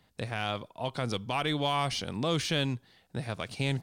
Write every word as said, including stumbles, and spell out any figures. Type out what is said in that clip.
They have all kinds of body wash and lotion. And they have like hand